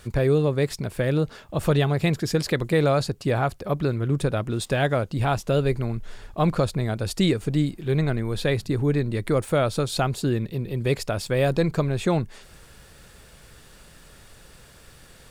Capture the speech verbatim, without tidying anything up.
en periode, hvor væksten er faldet. Og for de amerikanske selskaber gælder også, at de har haft oplevet en valuta, der er blevet stærkere. De har stadigvæk nogle omkostninger, der stiger, fordi lønningerne i U S A stiger hurtigere, end de har gjort før, og så samtidig en, en, en vækst, der er sværere. Den kombination